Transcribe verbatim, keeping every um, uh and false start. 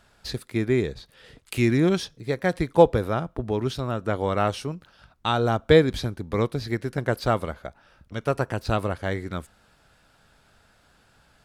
τις ευκαιρίες. Κυρίως για κάτι οικόπεδα που μπορούσαν να τα αγοράσουν, αλλά απέρριψαν την πρόταση γιατί ήταν κατσάβραχα. Μετά τα κατσάβραχα έγιναν